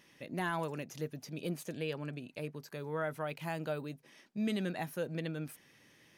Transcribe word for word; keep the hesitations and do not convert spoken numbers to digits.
Now I want it delivered to me instantly. I want to be able to go wherever I can go with minimum effort, minimum